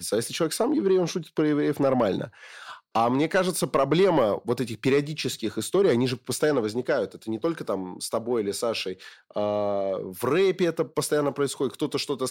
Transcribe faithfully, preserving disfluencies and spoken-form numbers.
А если человек сам еврей, он шутит про евреев нормально. А мне кажется, проблема вот этих периодических историй, они же постоянно возникают. Это не только там с тобой или Сашей. А в рэпе это постоянно происходит. Кто-то что-то